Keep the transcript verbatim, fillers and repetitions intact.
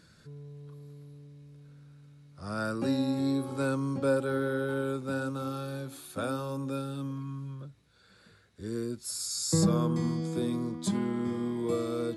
I leave them better than I found them. It's something to